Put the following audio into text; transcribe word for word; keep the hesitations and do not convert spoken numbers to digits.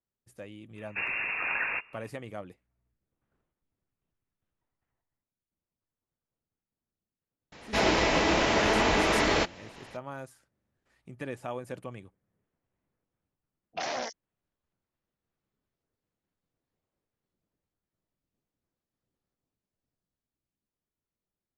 Está ahí mirándote. Parece amigable. Sí, sí, no es, no es así. Es- está más interesado en ser tu amigo.